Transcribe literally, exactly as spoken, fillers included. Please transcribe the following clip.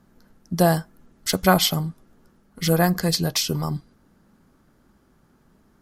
D. Przepraszam, że rękę źle trzymam.